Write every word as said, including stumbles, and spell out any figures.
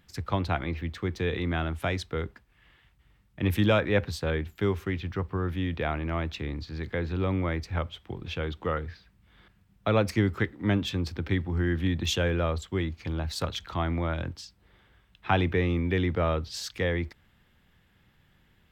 to contact me through Twitter, email and Facebook. And if you like the episode, feel free to drop a review down in iTunes, as it goes a long way to help support the show's growth. I'd like to give a quick mention to the people who reviewed the show last week and left such kind words. Hallie Bean, Lily Bud, Scary,